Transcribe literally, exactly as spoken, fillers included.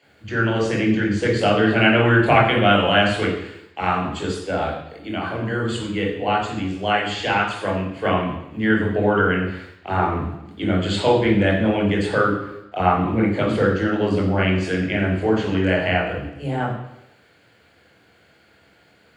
journalists and injured six others. And I know we were talking about it last week. Um, just, uh, you know, how nervous we get watching these live shots from, from near the border, and, um, you know, just hoping that no one gets hurt um, when it comes to our journalism ranks. And, and unfortunately that happened. Yeah.